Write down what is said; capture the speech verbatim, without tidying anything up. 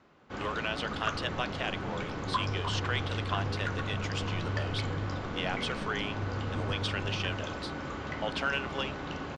We organize our content by category, so you can go straight to the content that interests you the most. The apps are free, and the links are in the show notes. Alternatively,